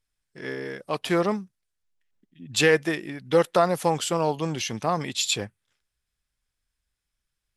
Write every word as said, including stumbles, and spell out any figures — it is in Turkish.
e, atıyorum C'de dört tane fonksiyon olduğunu düşün, tamam mı, iç içe.